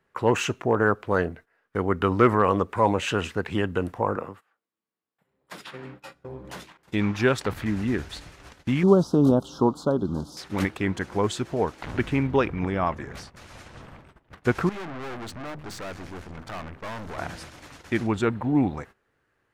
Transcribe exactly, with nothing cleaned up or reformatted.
close support airplane that would deliver on the promises that he had been part of. In just a few years, the U S A F's short-sightedness when it came to close support became blatantly obvious. The Korean War was not decided with an atomic bomb blast. It was a grueling,